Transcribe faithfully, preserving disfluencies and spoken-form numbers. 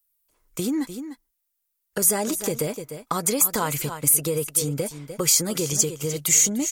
Değil mi? Değil mi? Özellikle de adres tarif etmesi gerektiğinde başına gelecekleri düşünmek